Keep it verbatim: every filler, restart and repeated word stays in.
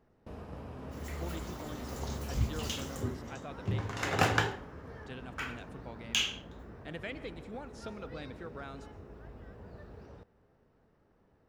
forty-two points at zero turnovers. I thought that Baker did enough to win that football game. And if anything, if you want someone to blame, if you're a Browns